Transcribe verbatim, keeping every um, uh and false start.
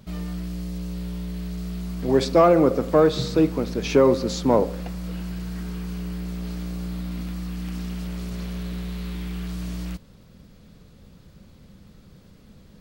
We're starting with the first sequence that shows the smoke.